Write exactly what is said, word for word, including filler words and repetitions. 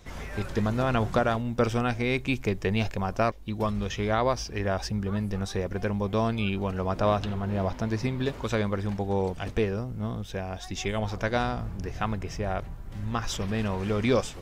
que te mandaban a buscar a un personaje X que tenías que matar, y cuando llegabas era simplemente, no sé, apretar un botón y bueno, lo matabas de una manera bastante simple, cosa que me pareció un poco al pedo, ¿no? O sea, si llegamos hasta acá, déjame que sea más o menos glorioso.